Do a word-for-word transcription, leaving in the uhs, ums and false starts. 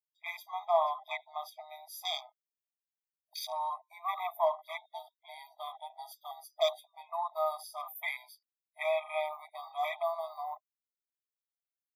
Place when the object must remain same. So even if object is placed at a distance that's below the surface, here uh, we can write down a note